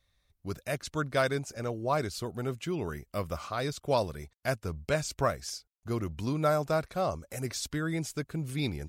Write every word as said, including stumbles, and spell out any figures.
With expert guidance and a wide assortment of jewelry of the highest quality at the best price. Go to Blue Nile dot com and experience the convenience